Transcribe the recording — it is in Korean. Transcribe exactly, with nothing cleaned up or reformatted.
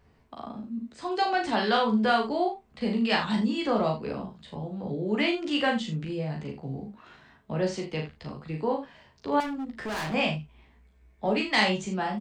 어 성적만 잘 나온다고 되는 게 아니더라고요. 정말 오랜 기간 준비해야 되고 어렸을 때부터. 그리고 또한 그 안에 어린 나이지만